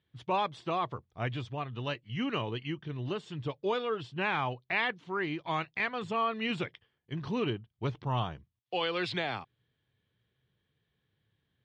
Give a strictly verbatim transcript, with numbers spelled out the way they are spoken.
It's Bob Stauffer. I just wanted to let you know that you can listen to Oilers Now ad-free on Amazon Music, included with Prime. Oilers Now.